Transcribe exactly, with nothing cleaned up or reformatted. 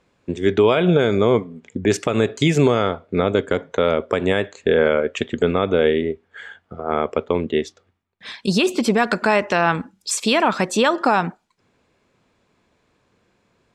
индивидуальное, но без фанатизма. Надо как-то понять, что тебе надо, и потом действовать. Есть у тебя какая-то сфера, хотелка,